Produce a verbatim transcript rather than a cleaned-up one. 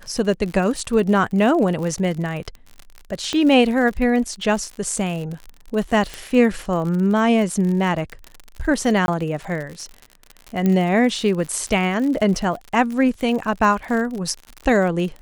so that the ghost would not know when it was midnight, but she made her appearance just the same, with that fearful, miasmatic personality of hers. And there she would stand until everything about her was thoroughly